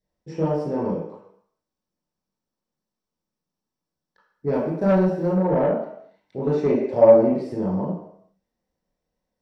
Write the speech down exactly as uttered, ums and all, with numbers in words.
Şu an sinema yok. Ya bir tane sinema var. O da şey tarihi bir sinema.